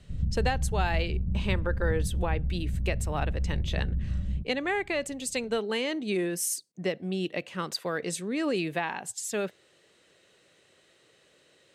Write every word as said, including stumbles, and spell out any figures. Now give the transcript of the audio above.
So that's why hamburgers, why beef gets a lot of attention. In America, it's interesting. The land use that meat accounts for is really vast. So if